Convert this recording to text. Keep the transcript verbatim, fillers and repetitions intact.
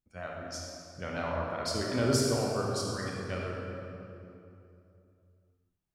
to have these, you know, now archived. So, you know, this is the whole purpose of bringing it together.